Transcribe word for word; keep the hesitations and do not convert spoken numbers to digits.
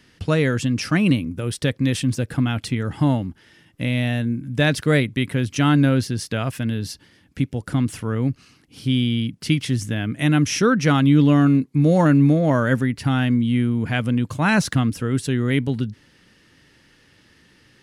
players and training those technicians that come out to your home. And that's great because John knows his stuff, and as people come through, he teaches them. And I'm sure, John, you learn more and more every time you have a new class come through, so you're able to